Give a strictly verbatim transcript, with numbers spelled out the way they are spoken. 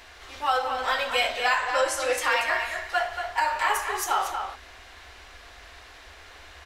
You probably wouldn't want to get that close to a tiger, but um, ask yourself,